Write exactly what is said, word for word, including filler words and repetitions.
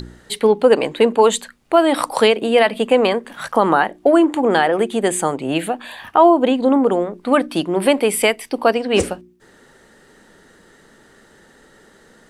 pelo pagamento do imposto, podem recorrer hierarquicamente, reclamar ou impugnar a liquidação de I V A ao abrigo do número um do artigo noventa e sete do Código do I V A.